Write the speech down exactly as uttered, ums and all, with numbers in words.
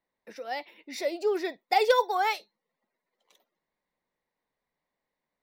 谁谁就是胆小鬼！